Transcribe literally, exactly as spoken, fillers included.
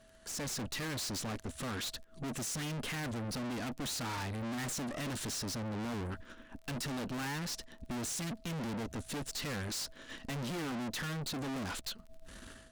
successive terraces like the first, with the same caverns on the upper side and massive edifices on the lower, until at last the ascent ended at the fifth terrace, and here we turned to the left.